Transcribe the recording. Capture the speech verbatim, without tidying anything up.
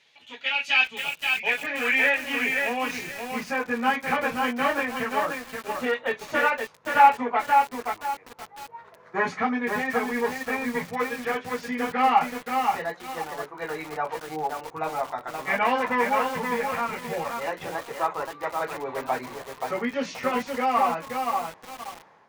He said, the night cometh when no man can work. There's coming a day that we will stand before the judgment seat of God. And all of our work will be accounted for. So we just trust God